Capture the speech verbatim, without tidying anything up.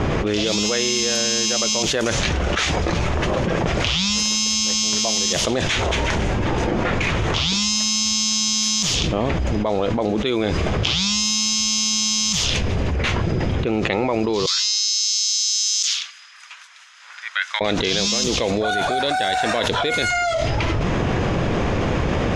Bây giờ mình quay uh, cho bà con xem đây. Đây bông này đẹp lắm nha. Đó, bông này, bông mũi tiêu nha. Chân cẳng bông đuôi rồi. Thì bà con anh chị nào có nhu cầu mua thì cứ đến trại Sempo trực tiếp nha.